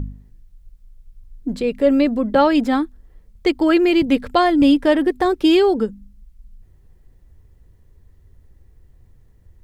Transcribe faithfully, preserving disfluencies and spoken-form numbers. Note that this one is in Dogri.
जेकर में बुड्ढा होई जांऽ ते कोई मेरी दिक्ख भाल नेईं करग तां केह् होग?